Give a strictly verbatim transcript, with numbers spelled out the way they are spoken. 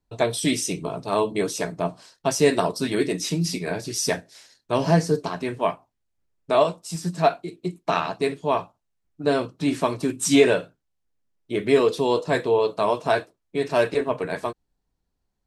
刚睡醒嘛，然后没有想到，他现在脑子有一点清醒了，去想，然后他还是打电话，然后其实他一一打电话，那对方就接了，也没有说太多，然后他因为他的电话本来放。